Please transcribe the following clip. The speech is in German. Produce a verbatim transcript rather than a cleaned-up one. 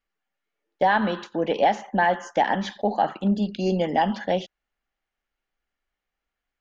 Damit wurde erstmals der Anspruch auf indigene Landrechte